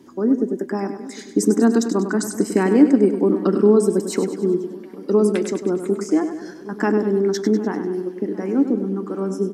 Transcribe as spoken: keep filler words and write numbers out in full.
ходит, это такая, несмотря на то, что вам кажется это фиолетовый, он розово-теплый, розовая теплая фуксия, а камера немножко неправильно его передает, он намного розовый.